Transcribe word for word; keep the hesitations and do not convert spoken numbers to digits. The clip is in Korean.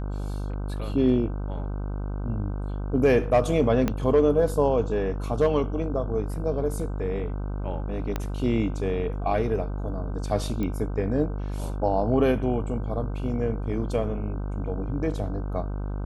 특히 그런 어, 음, 근데 나중에 만약에 결혼을 해서 이제 가정을 꾸린다고 생각을 했을 때 어, 만약에 특히 이제 아이를 낳거나 이제 자식이 있을 때는 어, 어, 아무래도 좀 바람피는 배우자는 좀 너무 힘들지 않을까.